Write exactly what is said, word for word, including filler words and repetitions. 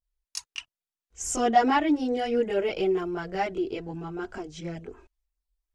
Soda mar nyinyo yudore e nam Magadi e boma ma Kajiado.